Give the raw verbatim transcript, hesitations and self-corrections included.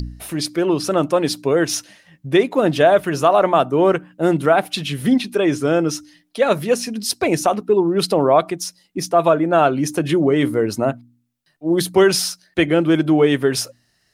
Jeffries pelo San Antonio Spurs, Daquan Jeffries, alarmador, undrafted de vinte e três anos, que havia sido dispensado pelo Houston Rockets, estava ali na lista de waivers, né? O Spurs, pegando ele do waivers,